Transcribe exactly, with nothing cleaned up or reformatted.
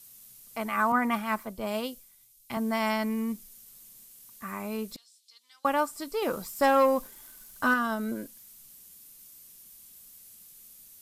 an hour and a half a day. And then I just didn't know what else to do. So, um,